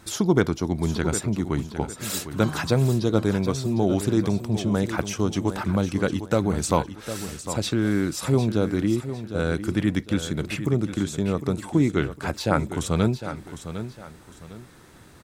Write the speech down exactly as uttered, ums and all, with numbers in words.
수급에도 조금 문제가 수급에도 생기고 조금 있고, 문제가 그다음 가장 문제가 되는 것은 뭐 오세대이동 통신망이 갖추어지고 단말기가 있다고 해서 사실 사용자들이 에, 그들이 느낄 수 있는 피부로 느낄 수 있는 어떤 효익을 갖지 않고서는